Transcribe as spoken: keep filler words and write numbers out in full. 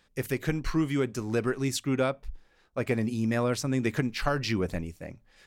if they couldn't prove you had deliberately screwed up, like in an email or something, they couldn't charge you with anything.